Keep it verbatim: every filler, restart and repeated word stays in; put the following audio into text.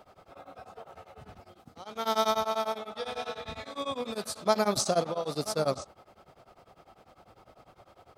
منم سربازتم.